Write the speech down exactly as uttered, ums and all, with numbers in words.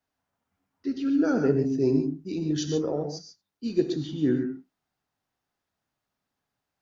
"Did you learn anything?" the Englishman asked, eager to hear.